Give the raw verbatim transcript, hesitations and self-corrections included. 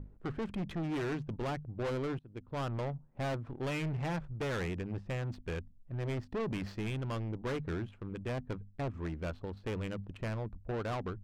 For fifty-two years the black boilers of the Clonmel have lain half buried in the sandspit, and they may still be seen among the breakers from the deck of every vessel sailing up the channel to Port Albert.